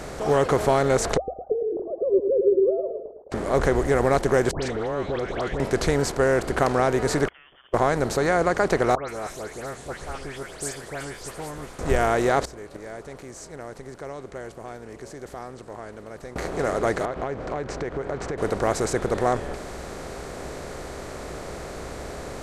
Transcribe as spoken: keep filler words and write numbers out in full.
World Cup finalists. Okay, well, you know, we're not the greatest team in the world, but I, I think the team spirit, the camaraderie, you can see the behind them. So yeah, like I take a lot of that. Like, you know, like Stephen Kenny's performance. Yeah, yeah, absolutely. Yeah, I think he's, you know, I think he's got all the players behind him. You can see the fans are behind him, and I think, you know, like I, I'd, I'd stick with, I'd stick with the process, stick with the plan.